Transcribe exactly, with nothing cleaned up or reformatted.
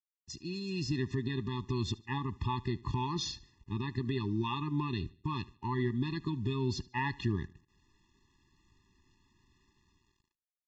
It's easy to forget about those out-of-pocket costs. Now, that could be a lot of money, but are your medical bills accurate?